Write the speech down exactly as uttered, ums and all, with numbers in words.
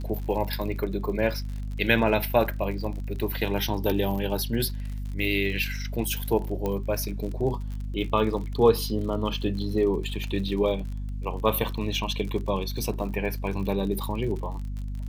cours pour entrer en école de commerce. Et même à la fac, par exemple, on peut t'offrir la chance d'aller en Erasmus. Mais je compte sur toi pour euh, passer le concours. Et par exemple, toi, si maintenant je te disais, je te, je te dis, ouais, genre va faire ton échange quelque part, est-ce que ça t'intéresse par exemple d'aller à l'étranger ou pas?